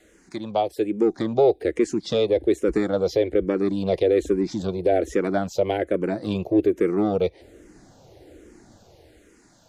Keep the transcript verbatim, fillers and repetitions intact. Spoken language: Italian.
che rimbalza di bocca in bocca. Che succede a questa terra da sempre ballerina che adesso ha deciso di darsi alla danza macabra e incute terrore?